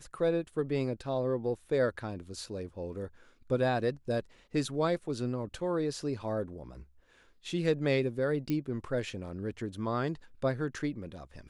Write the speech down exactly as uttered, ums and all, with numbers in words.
credit for being a tolerable, fair kind of a slaveholder, but added that his wife was a notoriously hard woman. She had made a very deep impression on Richard's mind by her treatment of him.